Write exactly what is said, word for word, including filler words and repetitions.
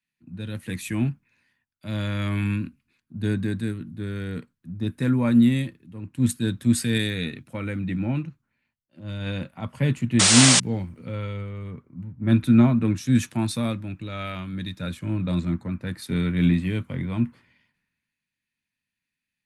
de réflexion, euh, de, de, de, de, de t'éloigner donc tous, de tous ces problèmes du monde. Euh, après, tu te dis, bon, euh, maintenant, donc je, je prends ça, donc la méditation dans un contexte religieux, par exemple.